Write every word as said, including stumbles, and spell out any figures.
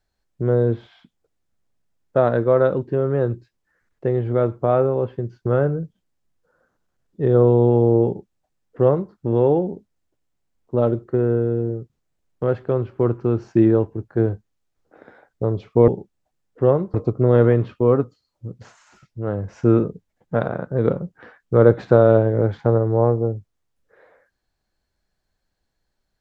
Mas pá, agora ultimamente tenho jogado pádel aos fins de semana. Eu pronto, vou. Claro que eu acho que é um desporto acessível porque é um desporto, pronto, porque que não é bem desporto, não é? Se, ah, agora, agora que está, agora está na moda,